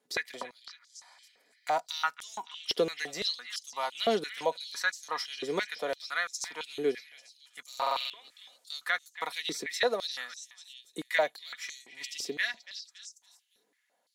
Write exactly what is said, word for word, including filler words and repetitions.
писать резюме, а о том, что надо делать, чтобы однажды ты мог написать хорошее резюме, которое понравится серьезным людям. И потом, как проходить собеседование и как вообще вести себя